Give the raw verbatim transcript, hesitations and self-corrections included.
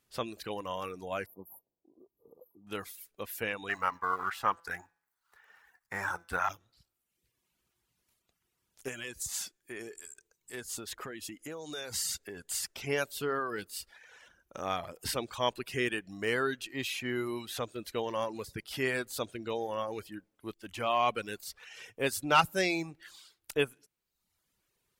something's going on in the life of their a family member or something, and uh, and it's it, it's this crazy illness, it's cancer, it's uh, some complicated marriage issue, something's going on with the kids, something going on with your with the job, and it's it's nothing. If